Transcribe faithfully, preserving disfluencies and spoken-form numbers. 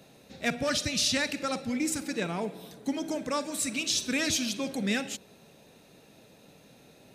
é posta em xeque pela Polícia Federal, como comprovam os seguintes trechos de documentos